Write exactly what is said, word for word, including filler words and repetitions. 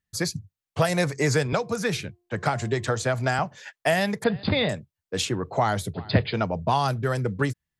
Plaintiff is in no position to contradict herself now and contend that she requires the protection of a bond during the brief